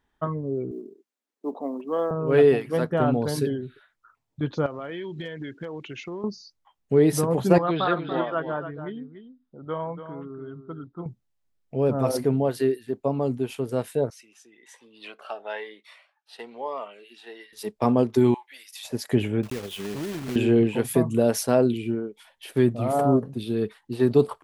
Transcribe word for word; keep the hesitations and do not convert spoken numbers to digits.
quand, heu, le conjoint, Oui, la conjointe est en exactement, train c'est de de travailler ou bien de faire autre chose. oui, c'est Donc, pour tu ça n'auras que pas à j'aime faire de moi la moi garderie, donc heu, un peu de tout. ouais, parce que Heu, moi j'ai j'ai pas mal de choses à faire si si si je travaille chez moi, j'ai j'ai pas mal de hobbies, tu sais ce que je veux dire? Je oui, je je je je fais comprends. de la salle, je je fais du Ah. foot, j'ai j'ai d'autres